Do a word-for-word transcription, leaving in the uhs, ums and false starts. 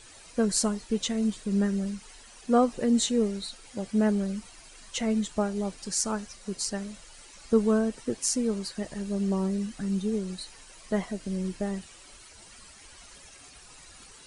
Though sight be changed from memory, love ensures what memory, changed by love to sight, would say, the word that seals for ever mine and yours the heavenly bed.